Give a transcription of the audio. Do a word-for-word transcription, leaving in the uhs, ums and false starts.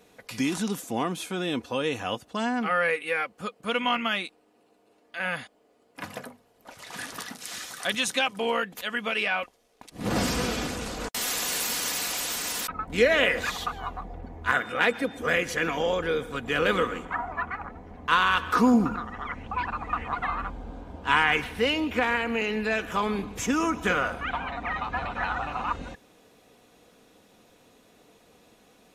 These are the forms for the employee health plan? All right, yeah, put, put them on my... Uh, I just got bored. Everybody out. Yes. I'd like to place an order for delivery. Aku. I think I'm in the computer.